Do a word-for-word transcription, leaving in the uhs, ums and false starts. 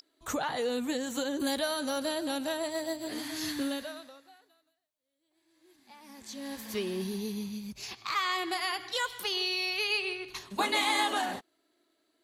Cry a river, let all let all let all at your feet. I'm at your feet whenever.